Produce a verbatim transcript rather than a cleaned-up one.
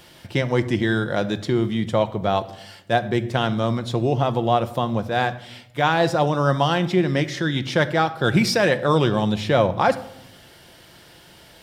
Can't wait to hear uh, the two of you talk about that big time moment. So we'll have a lot of fun with that. Guys, I want to remind you to make sure you check out Kurt. He said it earlier on the show. I